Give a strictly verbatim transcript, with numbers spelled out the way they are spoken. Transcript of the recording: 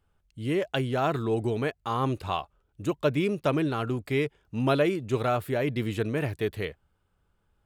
یہ عیار لوگوں میں عام تھا جو قدیم تمل ناڈو کے ملئی جغرافیائی ڈویژن میں رہتے تھے۔